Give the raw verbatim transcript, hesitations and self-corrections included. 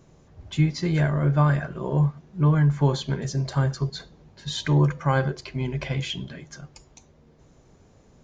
Due to Yarovaya law, law enforcement is entitled to stored private communication data.